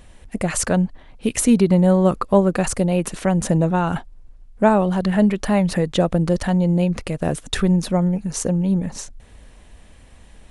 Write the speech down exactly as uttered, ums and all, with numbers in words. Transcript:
A Gascon, he exceeded in ill luck all the Gasconades of France and Navarre. Raoul had a hundred times heard Job and D'Artagnan named together as the twins Romulus and Remus.